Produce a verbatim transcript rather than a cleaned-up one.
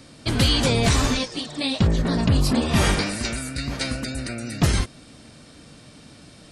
Baby, hold me, beat me, if you wanna reach me.